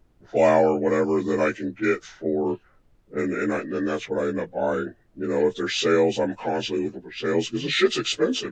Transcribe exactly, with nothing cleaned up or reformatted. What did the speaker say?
flour, whatever that I can get for, and and, I, and that's what I end up buying. You know, if there's sales, I'm constantly looking for sales because the shit's expensive.